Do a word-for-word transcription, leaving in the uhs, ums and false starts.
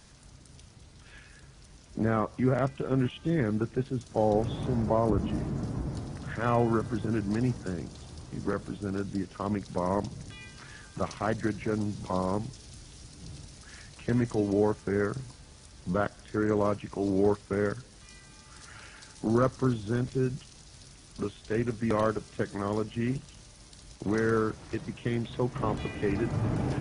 Now, you have to understand that this is all symbology. Hal represented many things. He represented the atomic bomb, the hydrogen bomb, chemical warfare, bacteriological warfare, represented the state of the art of technology, where it became so complicated